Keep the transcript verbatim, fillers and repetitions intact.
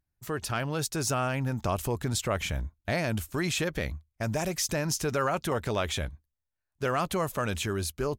For timeless design and thoughtful construction, and free shipping, and that extends to their outdoor collection. Their outdoor furniture is built